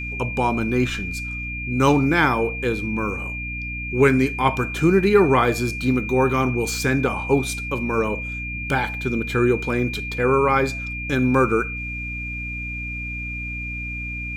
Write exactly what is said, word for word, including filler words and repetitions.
abominations, known now as Muro. When the opportunity arises, Demogorgon will send a host of Muro back to the material plane to terrorize and murder